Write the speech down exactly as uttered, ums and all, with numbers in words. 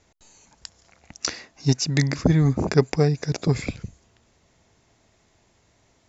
я тебе говорю копай картофель